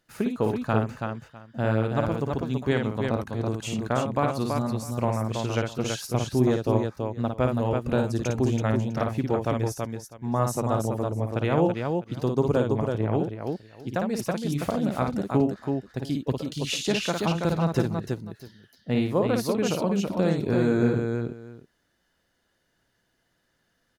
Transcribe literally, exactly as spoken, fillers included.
Free Code Camp. Na pewno podlinkujemy w notatkach do odcinka. Bardzo znana strona. Myślę, że jak ktoś startuje, to na pewno prędzej czy później na nią trafi, bo tam jest masa darmowego materiału i to dobrego materiału. I tam jest taki fajny artykuł taki o takich ścieżkach alternatywnych. I wyobraź sobie, że oni tutaj